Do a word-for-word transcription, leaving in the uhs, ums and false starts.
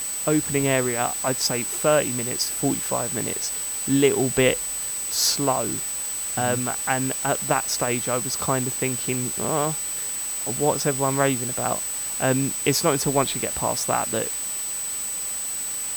opening area, I'd say thirty minutes, forty-five minutes, little bit slow. Um, and at that stage I was kind of thinking, oh, what's everyone raving about? Um, it's not until once you get past that that